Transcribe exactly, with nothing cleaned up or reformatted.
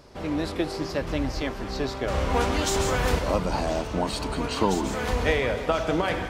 This good since that thing in San Francisco. The other half wants to control you. Hey, uh, Doctor Mike.